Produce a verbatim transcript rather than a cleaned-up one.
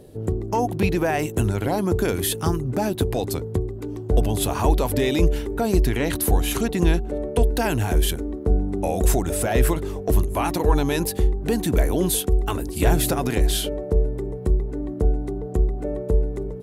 Ook bieden wij een ruime keus aan buitenpotten. Op onze houtafdeling kan je terecht voor schuttingen tot tuinhuizen. Ook voor de vijver of een waterornament bent u bij ons aan het juiste adres.